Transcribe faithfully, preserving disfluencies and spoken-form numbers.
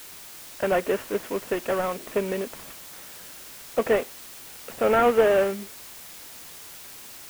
and I guess this will take around ten minutes. Okay, so now the